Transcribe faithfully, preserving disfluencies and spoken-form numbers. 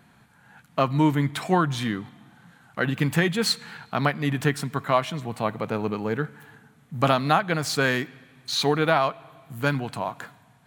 of moving towards you. Are you contagious? I might need to take some precautions. We'll talk about that a little bit later. But I'm not going to say, sort it out, then we'll talk.